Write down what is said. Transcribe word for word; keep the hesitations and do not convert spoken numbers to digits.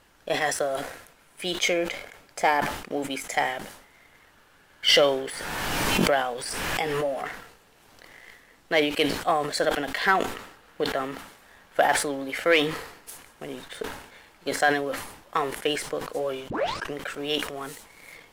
It has a featured tab, movies tab, shows, browse, and more. Now you can um, set up an account with them for absolutely free. When you, you can sign in with um, Facebook, or you can create one.